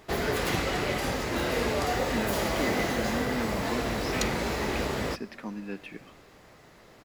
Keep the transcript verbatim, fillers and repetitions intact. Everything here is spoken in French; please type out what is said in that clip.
Cette candidature.